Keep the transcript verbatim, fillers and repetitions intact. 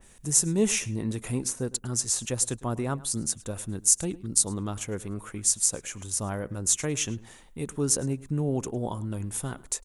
This omission indicates that, as is suggested by the absence of definite statements on the matter of increase of sexual desire at menstruation, it was an ignored or unknown fact.